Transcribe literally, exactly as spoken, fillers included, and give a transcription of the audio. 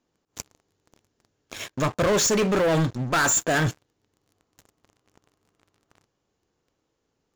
Вопрос ребром. Баста.